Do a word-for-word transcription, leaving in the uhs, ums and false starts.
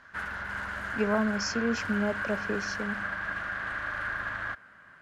иван васильевич меняет профессию